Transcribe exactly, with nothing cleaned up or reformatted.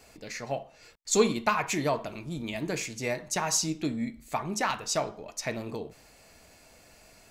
的时候，所以大致要等一年的时间，加息对于房价的效果才能够